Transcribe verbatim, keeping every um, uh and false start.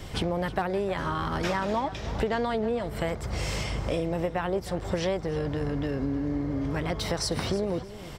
Il m'en a parlé il y a, il y a un an, plus d'un an et demi en fait. Et il m'avait parlé de son projet de, de, de, voilà, de faire ce film.